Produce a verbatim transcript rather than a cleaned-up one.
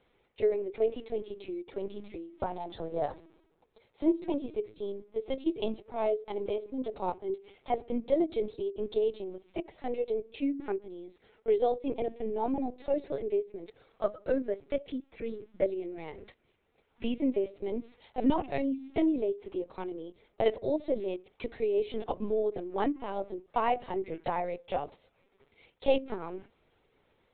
during the twenty twenty-two twenty-three financial year. Since twenty sixteen, the city's Enterprise and Investment Department has been diligently engaging with six hundred two companies, resulting in a phenomenal total investment of over thirty-three billion rand. These investments have not only stimulated the economy, but have also led to creation of more than one thousand five hundred direct jobs. Cape Town,